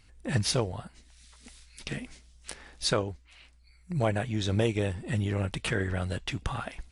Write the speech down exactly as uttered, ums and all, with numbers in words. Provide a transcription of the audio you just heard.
and so on. Okay, so why not use omega, and you don't have to carry around that two pi.